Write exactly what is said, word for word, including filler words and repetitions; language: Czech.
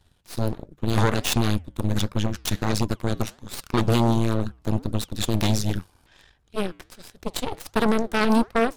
se úplně horečný, potom bych řekl, že už přichází takové trošku sklidnění, ale tam to byl skutečně gejzír. Jak, co se týče experimentální poezí,